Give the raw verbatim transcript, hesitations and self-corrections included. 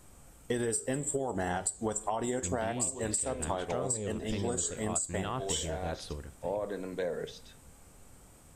It is in format with audio tracks Indeed. and subtitles in English and Spanish. Not to hear that sort of thing. Awed and embarrassed.